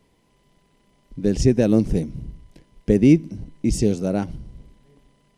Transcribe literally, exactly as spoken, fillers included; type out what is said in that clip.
Del siete al once. Pedid y se os dará.